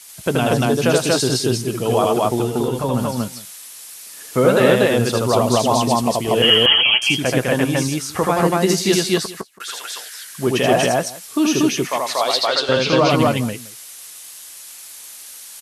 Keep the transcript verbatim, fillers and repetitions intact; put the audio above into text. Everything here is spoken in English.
But no, no the justice is to go after political opponents. Further evidence of Ramaswamy's popularity, C-PAC attendees provided this year's results, which asked, who should Trump's vice presidential running mate?